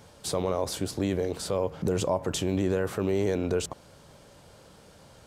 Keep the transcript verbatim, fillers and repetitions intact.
someone else who's leaving. So there's opportunity there for me, and there's